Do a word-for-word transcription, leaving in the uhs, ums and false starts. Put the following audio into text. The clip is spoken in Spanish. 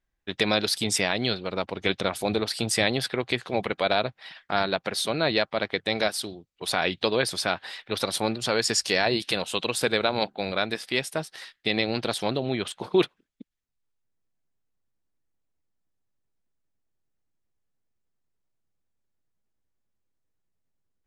el tema de los quince años, ¿verdad? Porque el trasfondo de los quince años creo que es como preparar a la persona ya para que tenga su, o sea, y todo eso, o sea, los trasfondos a veces que hay y que nosotros celebramos con grandes fiestas tienen un trasfondo muy oscuro.